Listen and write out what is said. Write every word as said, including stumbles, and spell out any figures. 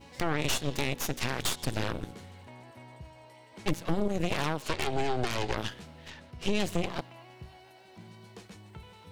duration gates attached to them. It's only the Alpha and the Omega. He is the